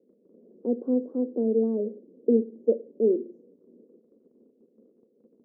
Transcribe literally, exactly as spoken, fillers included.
I passed half my life in the woods.